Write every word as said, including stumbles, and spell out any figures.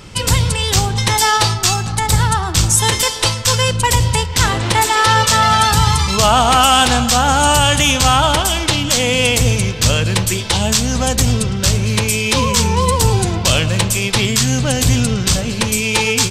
வானம் வாடி வாடிலே வருந்தி அழுவதில்லை, வணங்கி விழுவதில்லை.